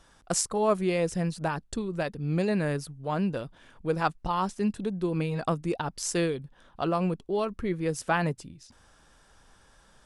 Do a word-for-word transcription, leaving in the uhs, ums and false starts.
A score of years hence that too that milliners wonder will have passed into the domain of the absurd, along with all previous vanities.